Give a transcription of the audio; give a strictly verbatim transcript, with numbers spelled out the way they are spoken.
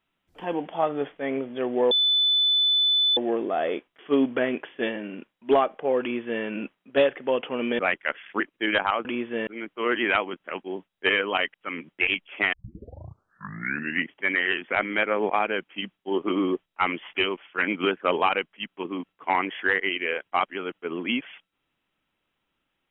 type of positive things there were were like food banks and block parties and basketball tournaments. Like a free through the housing authority, that was helpful. There like some day camp community centers. I met a lot of people who I'm still friends with, a lot of people who contrary to popular belief.